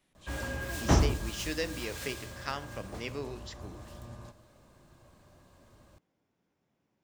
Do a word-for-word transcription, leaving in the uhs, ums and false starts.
He said we shouldn't be afraid to come from neighborhood schools.